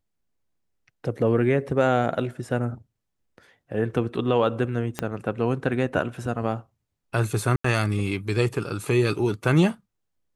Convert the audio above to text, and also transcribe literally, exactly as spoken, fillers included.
طب لو رجعت بقى ألف سنة، يعني انت بتقول لو قدمنا مية سنة، طب لو انت رجعت ألف سنة بقى. ألف سنة يعني بداية الألفية الأولى التانية.